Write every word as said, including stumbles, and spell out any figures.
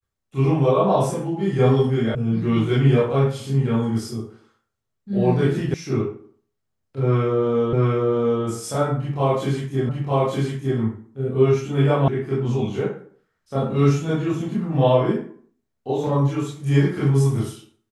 durum var ama aslında bu bir yanılgı Hı yani. hı. Gözlemi yapan kişinin yanılgısı. Oradaki Hmm. şu. Ee, e, sen bir parçacık diyelim, bir parçacık diyelim e, ölçtüğünde ya mavi kırmızı olacak. Sen ölçtüğünde diyorsun ki bu mavi. O zaman diyorsun ki diğeri kırmızıdır.